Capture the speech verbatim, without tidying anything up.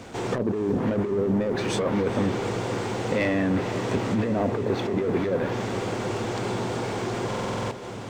probably do maybe a little mix or something with them, and then I'll put this video together.